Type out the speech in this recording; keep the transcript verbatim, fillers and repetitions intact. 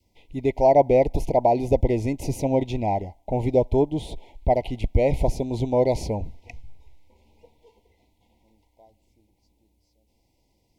e declaro abertos os trabalhos da presente sessão ordinária. Convido a todos para que de pé façamos uma oração.